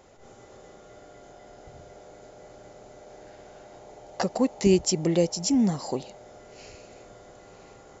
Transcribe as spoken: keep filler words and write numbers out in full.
какой тети блядь иди нахуй